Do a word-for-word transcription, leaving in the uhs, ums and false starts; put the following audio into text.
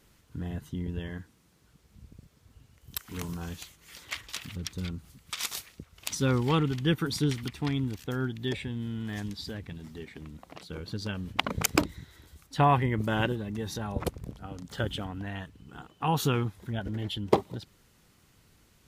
Matthew there. Real nice. But um, so what are the differences between the third edition and the second edition? So since I'm talking about it, I guess I'll I'll touch on that. Also, forgot to mention this